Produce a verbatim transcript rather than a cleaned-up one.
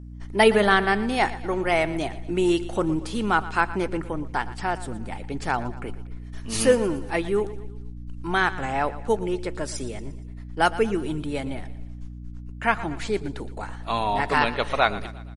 ในเวลานั้นเนี่ยโรงแรมเนี่ยมีคนที่มาพักเนี่ยเป็นคนต่างชาติส่วนใหญ่เป็นชาวอังกฤษซึ่งอายุมากแล้วพวกนี้จะเกษียณแล้วไปอยู่อินเดียเนี่ยค่าครองชีพมันถูกกว่าอ๋อก็เหมือนกับฝรั่ง